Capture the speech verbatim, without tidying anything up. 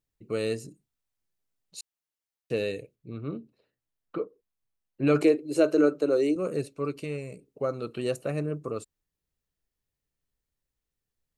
Y pues, se- ujú. Co- Lo que, o sea, te lo, te lo digo es porque cuando tú ya estás en el proceso,